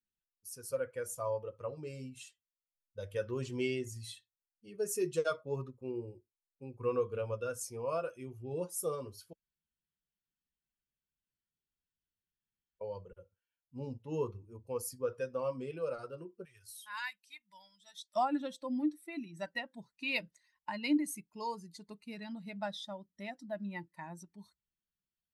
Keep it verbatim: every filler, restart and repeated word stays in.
A assessora quer essa obra para um mês, daqui a dois meses, e vai ser de acordo com, com o cronograma da senhora, eu vou orçando. Se for a obra num todo, eu consigo até dar uma melhorada no preço. Ai, que bom. Já est- Olha, já estou muito feliz. Até porque, além desse closet, eu estou querendo rebaixar o teto da minha casa, porque